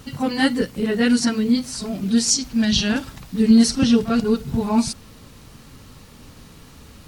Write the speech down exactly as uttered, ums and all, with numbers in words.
Les promenades et la dalle aux Ammonites sont deux sites majeurs de l'UNESCO Géoparc de Haute-Provence.